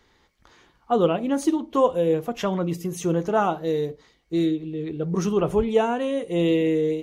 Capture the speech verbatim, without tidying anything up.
Allora, innanzitutto eh, facciamo una distinzione tra eh, eh, la bruciatura fogliare e,